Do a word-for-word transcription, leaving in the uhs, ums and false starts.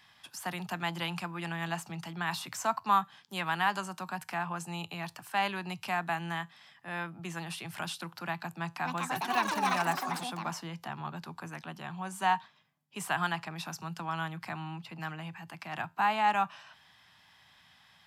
Szerintem egyre inkább ugyanolyan lesz, mint egy másik szakma. Nyilván áldozatokat kell hozni, érte fejlődni kell benne, bizonyos infrastruktúrákat meg kell hozzá teremteni, de a legfontosabb az, hogy egy támogató közeg legyen hozzá, hiszen ha nekem is azt mondta volna anyukám, hogy nem léphetek erre a pályára,